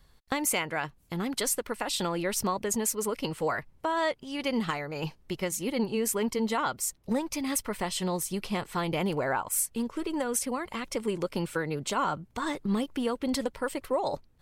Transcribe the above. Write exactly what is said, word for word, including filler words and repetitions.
I'm Sandra, and I'm just the professional your small business was looking for. But you didn't hire me because you didn't use LinkedIn Jobs. LinkedIn has professionals you can't find anywhere else, including those who aren't actively looking for a new job, but might be open to the perfect role.